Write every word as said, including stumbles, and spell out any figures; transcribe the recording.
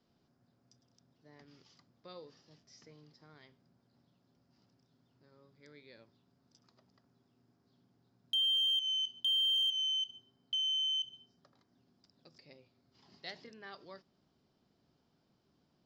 them both at the same time. So here we go. Okay, that did not work.